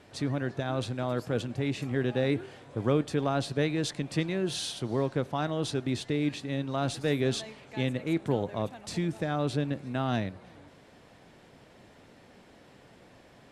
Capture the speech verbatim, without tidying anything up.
two hundred thousand dollar presentation here today. The road to Las Vegas continues. The World Cup Finals will be staged in Las Vegas in April of two thousand nine.